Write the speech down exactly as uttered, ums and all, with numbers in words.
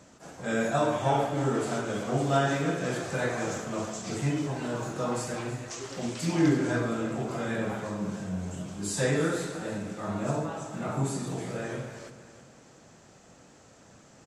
Uh, elke half uur zijn er rondleidingen. Deze trekken vanaf het begin van de tentoonstelling. Om tien uur hebben we een optreden van uh, de Sailors en Carmel, een akoestisch optreden.